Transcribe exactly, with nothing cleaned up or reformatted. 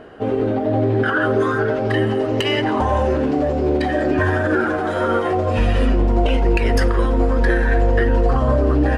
It gets colder and colder.